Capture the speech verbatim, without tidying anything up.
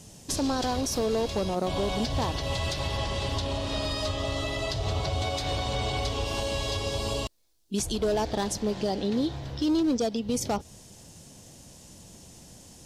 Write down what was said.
Semarang, Solo, Ponorogo, Blitar. Bis idola Transmigran ini kini menjadi bis favorit